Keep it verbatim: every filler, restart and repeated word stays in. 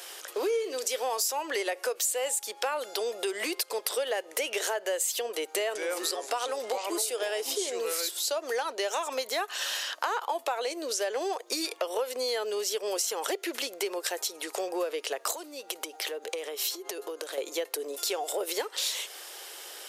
Oui, nous dirons ensemble, et la COP seize qui parle donc de lutte contre la dégradation des terres. Nous vous en parlons beaucoup sur R F I et nous sommes l'un des rares médias à en parler. Nous allons y revenir. Nous irons aussi en République démocratique du Congo avec la chronique des clubs R F I de Audrey Yatoni qui en revient.